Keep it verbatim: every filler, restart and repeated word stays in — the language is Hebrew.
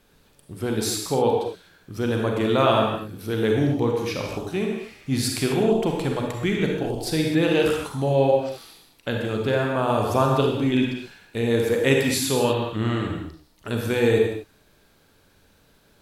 ולסקוט ולמגלן ולהומבולדט ושאר חוקרים, הזכרו אותו כמקביל לפורצי דרך כמו, אני יודע מה, ונדרבילט ואדיסון ו...